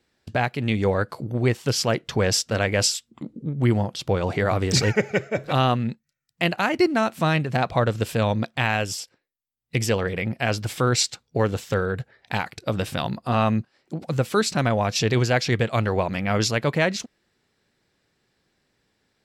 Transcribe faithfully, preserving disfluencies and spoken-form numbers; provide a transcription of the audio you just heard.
back in New York with the slight twist that I guess we won't spoil here, obviously. um, and I did not find that part of the film as exhilarating as the first or the third act of the film. Um, the first time I watched it, it was actually a bit underwhelming. I was like, okay, I just